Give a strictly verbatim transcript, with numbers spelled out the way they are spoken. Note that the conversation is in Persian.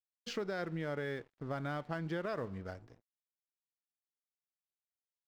رو در میاره و نه پنجره رو میبنده.